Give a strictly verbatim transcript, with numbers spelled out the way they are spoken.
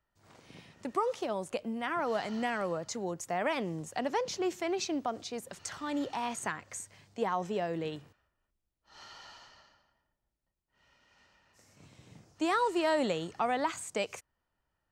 The bronchioles get narrower and narrower towards their ends and eventually finish in bunches of tiny air sacs, the alveoli. The alveoli are elastic